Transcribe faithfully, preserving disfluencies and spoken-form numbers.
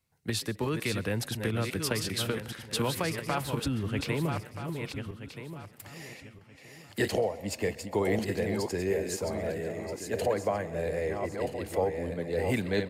Hvis det både gælder danske spillere ved tre seks fem, så hvorfor ikke bare forbyde reklamer? Jeg tror, at vi skal gå ind et andet sted. Altså, jeg, jeg tror ikke vejen er et, et, et forbud, men jeg er helt med